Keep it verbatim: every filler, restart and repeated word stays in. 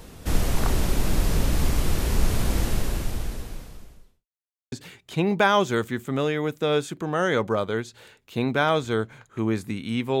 King Bowser, if you're familiar with the Super Mario Brothers, King Bowser, who is the evil